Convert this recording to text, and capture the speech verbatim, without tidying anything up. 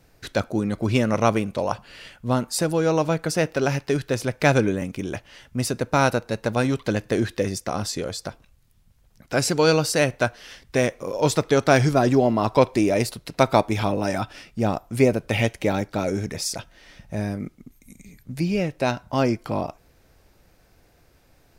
yhtä kuin joku hieno ravintola, vaan se voi olla vaikka se, että lähdette yhteiselle kävelylenkille, missä te päätätte, että vain juttelette yhteisistä asioista. Tai se voi olla se, että te ostatte jotain hyvää juomaa kotiin ja istutte takapihalla ja, ja vietätte hetken aikaa yhdessä. Vietä aikaa